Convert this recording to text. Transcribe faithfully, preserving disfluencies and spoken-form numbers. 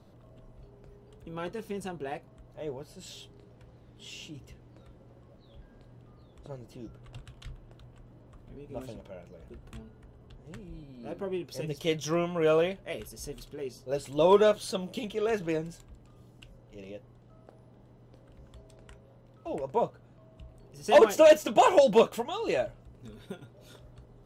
In my defense, I'm black. Hey, what's this sheet? It's on the tube. Maybe nothing apparently. Hey. That probably in the kids' room, really? Hey, it's the safest place. Let's load up some kinky lesbians. Idiot. Oh, a book. It's the same oh, it's the, it's the butthole book from earlier.